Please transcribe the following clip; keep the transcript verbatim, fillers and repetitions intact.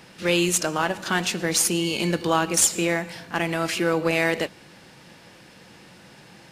raised a lot of controversy in the blogosphere. I don't know if you're aware that